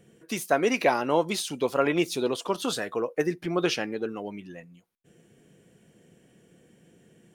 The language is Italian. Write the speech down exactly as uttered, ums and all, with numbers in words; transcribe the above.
artista americano vissuto fra l'inizio dello scorso secolo ed il primo decennio del nuovo millennio.